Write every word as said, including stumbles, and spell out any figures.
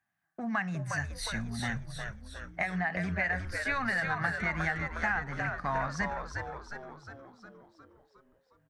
umanizzazione, è una liberazione dalla materialità delle cose